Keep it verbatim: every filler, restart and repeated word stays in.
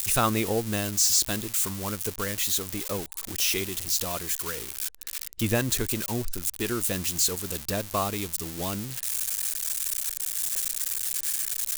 He found the old man suspended from one of the branches of the oak which shaded his daughter's grave. He then took an oath of bitter vengeance over the dead body of the one